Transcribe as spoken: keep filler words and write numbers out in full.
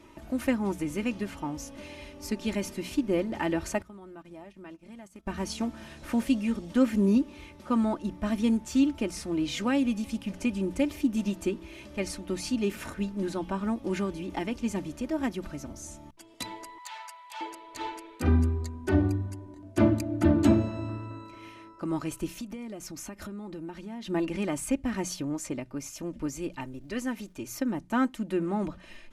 la conférence des évêques de France. Ceux qui restent fidèles à leur sacrement de mariage, malgré la séparation, font figure d'ovnis. Comment y parviennent-ils? Quelles sont les joies et les difficultés d'une telle fidélité? Quels sont aussi les fruits? Nous en parlons aujourd'hui avec les invités de Radio Présence. Comment rester fidèle à son sacrement de mariage malgré la séparation? C'est la question posée à mes deux invités ce matin, tous deux membres